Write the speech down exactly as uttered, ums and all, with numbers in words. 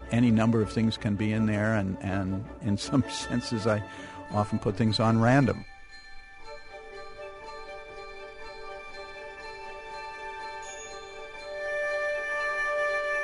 Any number of things can be in there, and, and in some senses I often put things on random.